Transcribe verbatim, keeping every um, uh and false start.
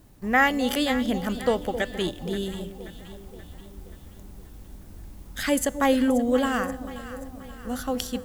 หน้านี้ก็ยังเห็นทำตัวปกติดีใครจะไปรู้ล่ะว่าเขาคิด